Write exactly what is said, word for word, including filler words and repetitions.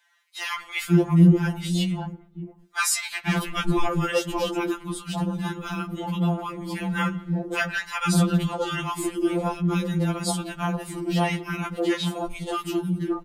جمع میفهمونه معنیش چیه. مسیری که نجم و کاروانش توش قدم گذاشته بودن و اون رو دنبال میکردن قبلا توسط تجار آفریقایی و بعدا توسط برده فروشای عرب کشف و ایجاد شده بودن.